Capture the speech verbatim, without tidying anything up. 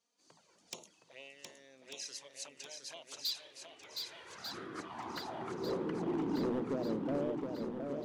And this is what sometimes happens.